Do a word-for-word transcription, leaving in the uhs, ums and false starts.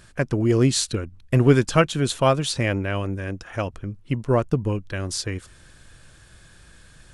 At the wheel he stood, and with a touch of his father's hand now and then to help him, he brought the boat down safe.